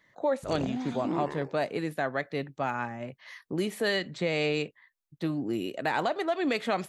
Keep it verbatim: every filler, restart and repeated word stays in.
course, on YouTube on Alter, but it is directed by Lisa J. Dooley. Now, let me let me make sure I'm